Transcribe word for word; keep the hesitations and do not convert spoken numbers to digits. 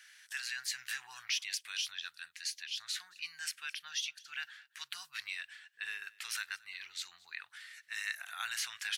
charakteryzującym wyłącznie społeczność adwentystyczną. Są inne społeczności, które podobnie to zagadnienie rozumują, ale są też